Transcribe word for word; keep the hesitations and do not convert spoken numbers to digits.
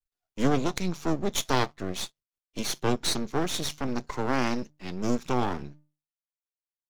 "You're looking for witch doctors." He spoke some verses from the Koran and moved on.